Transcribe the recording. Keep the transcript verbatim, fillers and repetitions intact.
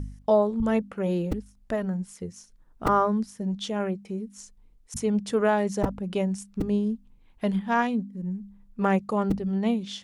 All my prayers, penances, alms, and charities seem to rise up against me and heighten my condemnation.